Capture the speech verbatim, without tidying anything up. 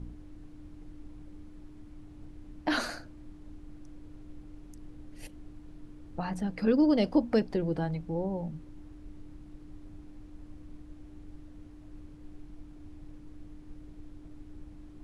맞아. 결국은 에코백 들고 다니고.